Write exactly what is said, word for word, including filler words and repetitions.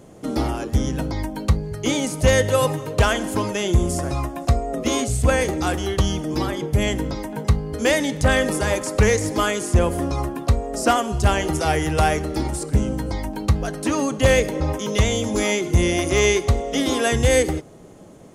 Malila. Instead of dying from the inside, this way I relieve my pain. Many times I express myself, sometimes I like to scream. But today, in any way, hey, hey,